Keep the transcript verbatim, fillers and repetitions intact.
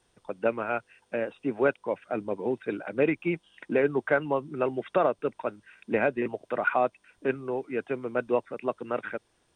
قدمها ستيف ويتكوف المبعوث الأمريكي، لأنه كان من المفترض طبقا لهذه المقترحات أنه يتم مد وقف إطلاق النار